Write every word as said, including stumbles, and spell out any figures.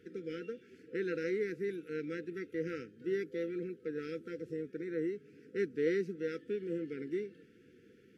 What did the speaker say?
ਤੋਂ ਬਾਅਦ ਇਹ ਲੜਾਈ ਅਸੀਂ ਮੈਂ ਜਿਵੇਂ ਕਿਹਾ ਵੀ ਇਹ ਕੇਵਲ ਹੁਣ ਪੰਜਾਬ ਤੱਕ ਸੀਮਤ ਨਹੀਂ ਰਹੀ, ਇਹ ਦੇਸ਼ ਵਿਆਪੀ ਮੁਹਿੰਮ ਬਣ ਗਈ।